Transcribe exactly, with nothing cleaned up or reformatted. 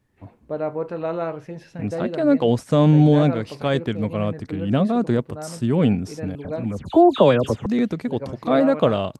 para poder trasladar la residencia でも sanitaria 最近はなんかお también っさんも ayudar なんか a los 控え pasajeros てる que のか vienen なっ en て el いうけど、 primer 田 beneficio 舎だとやっ porque ぱ van 強いんです en ね。 el で lugar も inicial. 福岡はやっぱそれで言うと結構都会だから